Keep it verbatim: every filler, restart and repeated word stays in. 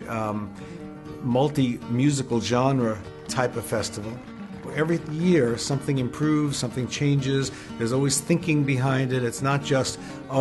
Um, multi-musical genre type of festival. Every year something improves, something changes, there's always thinking behind it. It's not just, oh,